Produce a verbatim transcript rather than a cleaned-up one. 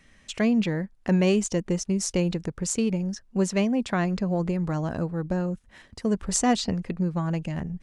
Stranger, amazed at this new stage of the proceedings, was vainly trying to hold the umbrella over both till the procession could move on again,